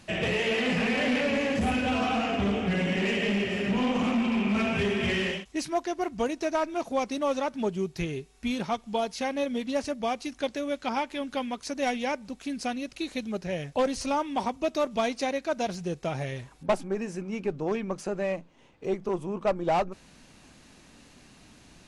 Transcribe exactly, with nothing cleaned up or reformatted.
इस मौके पर बड़ी तादाद में ख्वातीन और हज़रात मौजूद थे। पीर हक बादशाह ने मीडिया से बातचीत करते हुए कहा कि उनका मकसद हयात दुखी इंसानियत की खिदमत है और इस्लाम मोहब्बत और भाईचारे का दर्स देता है। बस मेरी जिंदगी के दो ही मकसद हैं, एक तो हुजूर का मिलाद